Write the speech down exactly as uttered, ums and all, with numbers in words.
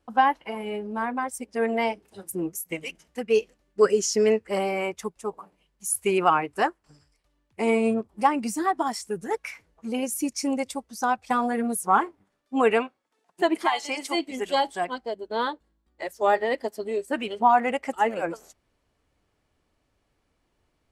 Haber e, mermer sektörüne katılmak istedik. Tabii bu eşimin e, çok çok isteği vardı. E, Yani güzel başladık. İlerisi için de çok güzel planlarımız var. Umarım Tabii her şey kendinizi çok güzel güncel olacak. tutmak adına e, fuarlara katılıyorsunuz. Tabii fuarlara katılıyoruz.